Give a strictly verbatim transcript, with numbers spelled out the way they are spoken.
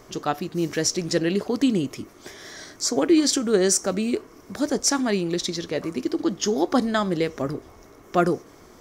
जो काफ़ी इतनी इंटरेस्टिंग जनरली होती नहीं थी। So what we used to do is, कभी बहुत अच्छा हमारी इंग्लिश टीचर कहती थी कि तुमको जो पढ़ना मिले पढ़ो पढ़ो